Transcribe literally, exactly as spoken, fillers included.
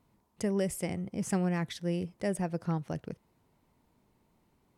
to listen if someone actually does have a conflict with.